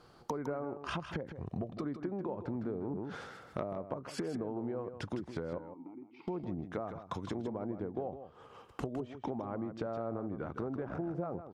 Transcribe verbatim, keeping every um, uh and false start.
거리랑 핫팩, 목도리 뜬 거 등등 아, 박스에 넣으며 듣고 있어요. 추워지니까 걱정도 많이 되고 보고 싶고 마음이 짠합니다. 그런데 항상